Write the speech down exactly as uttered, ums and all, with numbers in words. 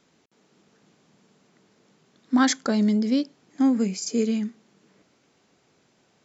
машка и медведь новые серии